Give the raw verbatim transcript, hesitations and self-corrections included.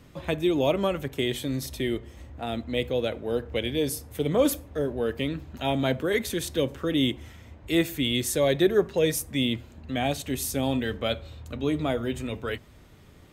I had to do a lot of modifications to um, make all that work, but it is, for the most part, working. Uh, my brakes are still pretty iffy, so I did replace the master cylinder, but I believe my original brake